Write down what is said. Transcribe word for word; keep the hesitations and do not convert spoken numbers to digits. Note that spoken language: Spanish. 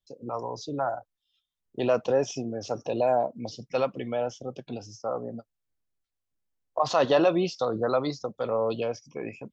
la dos y la, y la tres y me salté la, me salté la primera hace rato que las estaba viendo. O sea, ya la he visto, ya la he visto, pero ya es que te dije,